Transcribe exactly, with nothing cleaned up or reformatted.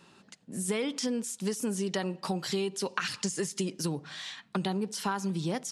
seltenst wissen sie dann konkret so, ach, das ist die, so. Und dann gibt's Phasen wie jetzt,